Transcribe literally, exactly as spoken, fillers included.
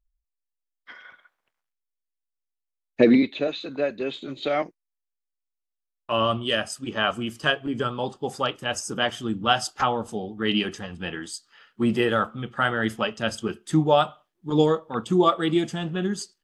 Have you tested that distance out? Um, yes, we have. We've te we've done multiple flight tests of actually less powerful radio transmitters. We did our primary flight test with two watt or two watt radio transmitters,